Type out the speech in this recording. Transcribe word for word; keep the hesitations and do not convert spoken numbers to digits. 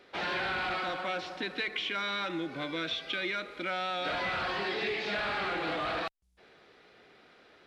तपस्थितिक्षानुभवश्च यत्र